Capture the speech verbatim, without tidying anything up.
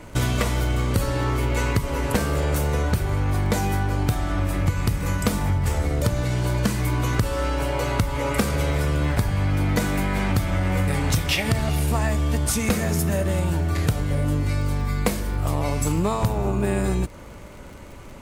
Tears that ain't coming all the moment.